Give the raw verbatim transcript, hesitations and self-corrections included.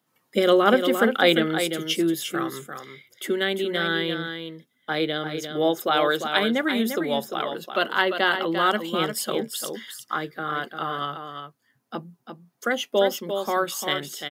They had a lot, of, different lot of different items, items to choose, to choose from. from. two ninety-nine items, items, wallflowers. I never I used never the wallflowers, wall but I got, but I got a lot of, hand, lot soaps. of hand soaps. I got, I got uh, a, a fresh balls from Car Scent.